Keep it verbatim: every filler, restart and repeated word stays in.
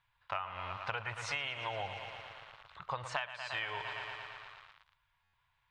там традиційну концепцію